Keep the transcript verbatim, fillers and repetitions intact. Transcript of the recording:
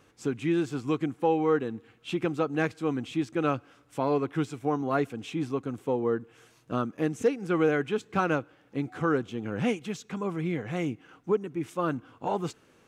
So Jesus is looking forward, and she comes up next to him, and she's going to follow the cruciform life, and she's looking forward. Um, and Satan's over there just kind of encouraging her. Hey, just come over here. Hey, wouldn't it be fun? All the